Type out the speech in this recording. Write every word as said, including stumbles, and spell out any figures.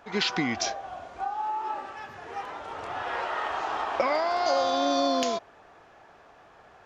gespielt.